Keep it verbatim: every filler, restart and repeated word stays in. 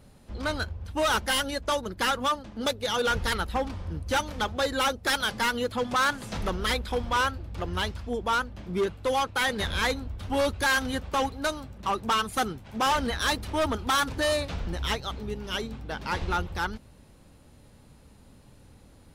นั่นเพื่ออาการเงี้ยโตเหมือนการห้องไม่เกี่ยวกับการอะทมจังดับใบลางการอาการเงี้ยทมบ้านดำนายทมบ้านดำนายผู้บ้านเวียตัวใต้เนี่ยไอ้เพื่อการเงี้ยโตนั่งเอาบานสันบ้านเนี่ยไอ้เพื่อเหมือนบ้านเต้เนี่ยไอ้อดมินไงแต่ไอ้ลางกัน